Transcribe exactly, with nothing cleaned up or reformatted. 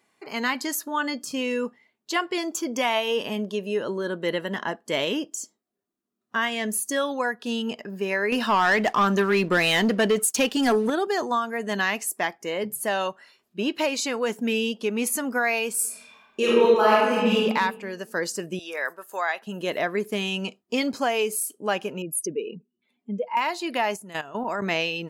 And I just wanted to jump in today and give you a little bit of an update. I am still working very hard on the rebrand, but it's taking a little bit longer than I expected. So be patient with me. Give me some grace. It will likely be after the first of the year before I can get everything in place like it needs to be. And as you guys know, or may